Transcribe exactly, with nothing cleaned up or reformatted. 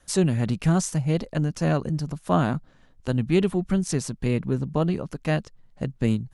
Sooner had he cast the head and the tail into the fire than a beautiful princess appeared where the body of the cat had been.